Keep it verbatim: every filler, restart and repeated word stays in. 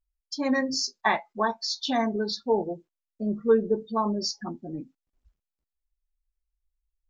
Tenants at Wax Chandlers Hall include the Plumbers Company.